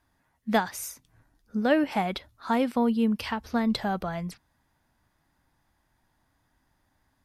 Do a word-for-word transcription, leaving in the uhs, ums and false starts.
Thus, low-head, high-volume Kaplan turbines